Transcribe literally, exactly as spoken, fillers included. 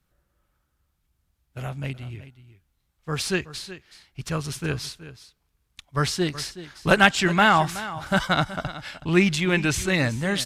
that I've made to you. Verse six, he tells us this. Verse six, let not your mouth lead you into sin. There's